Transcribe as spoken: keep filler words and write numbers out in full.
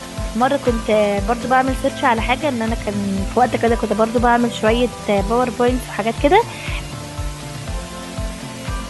مرة كنت برضو بعمل سيرش على حاجة، ان انا كان في وقت كده كنت برضو بعمل شوية باوربوينت وحاجات كده،